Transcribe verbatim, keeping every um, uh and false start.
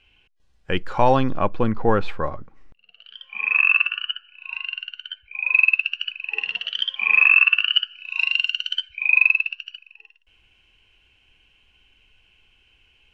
A calling upland chorus frog.